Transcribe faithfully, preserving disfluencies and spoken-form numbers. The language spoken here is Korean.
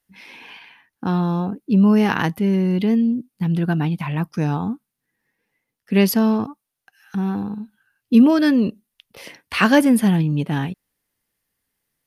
어 이모의 아들은 남들과 많이 달랐고요. 그래서 어 이모는 다 가진 사람입니다.